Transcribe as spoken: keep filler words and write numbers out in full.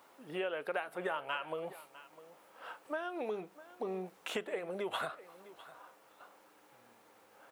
เฮียอะไรก็ได้สักอย่างอ่ะมึงแม่งมึงมึงคิดเองมึงดีกว่า